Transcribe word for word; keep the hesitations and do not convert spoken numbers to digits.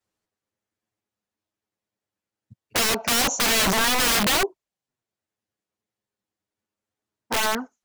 Okay, समझ में यादव। हाँ,